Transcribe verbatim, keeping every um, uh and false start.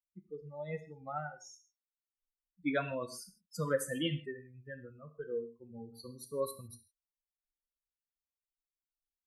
y pues no es lo más, digamos, sobresaliente de Nintendo, ¿no? Pero como somos todos con